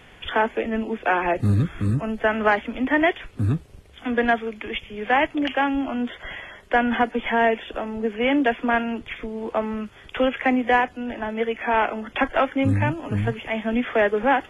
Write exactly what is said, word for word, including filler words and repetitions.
Strafe in den U S A halt. Mhm, und dann war ich im Internet mhm. und bin da so durch die Seiten gegangen und dann habe ich halt ähm, gesehen, dass man zu ähm, Todeskandidaten in Amerika ähm, Kontakt aufnehmen kann und das habe ich eigentlich noch nie vorher gehört.